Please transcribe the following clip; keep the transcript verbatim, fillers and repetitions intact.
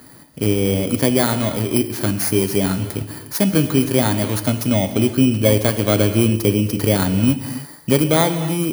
eh, italiano e, e francese anche. Sempre in quei tre anni a Costantinopoli, quindi dall'età che va da venti ai ventitré anni, Garibaldi